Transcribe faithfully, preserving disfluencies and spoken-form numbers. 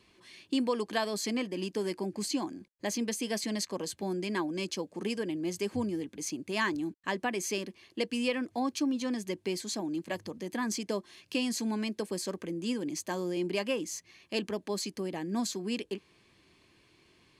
involucrados en el delito de concusión. Las investigaciones corresponden a un hecho ocurrido en el mes de junio del presente año. Al parecer, le pidieron ocho millones de pesos a un infractor de tránsito que en su momento fue sorprendido en estado de embriaguez. El propósito era no subir el